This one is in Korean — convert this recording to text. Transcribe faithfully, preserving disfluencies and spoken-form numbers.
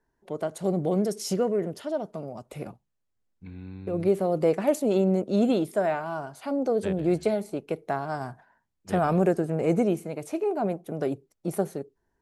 보다 저는 먼저 직업을 좀 찾아봤던 것 같아요. 음, 여기서 내가 할 수 있는 일이 있어야 삶도 좀 네네. 유지할 수 있겠다. 저는 네네. 아무래도 좀 애들이 있으니까 책임감이 좀 더 있었을